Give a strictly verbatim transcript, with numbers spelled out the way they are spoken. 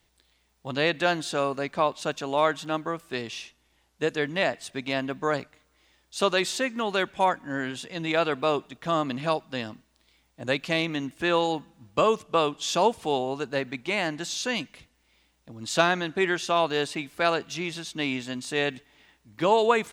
When they had done so, they caught such a large number of fish that their nets began to break. So they signaled their partners in the other boat to come and help them. And they came and filled both boats so full that they began to sink. And when Simon Peter saw this, he fell at Jesus' knees and said, "Go away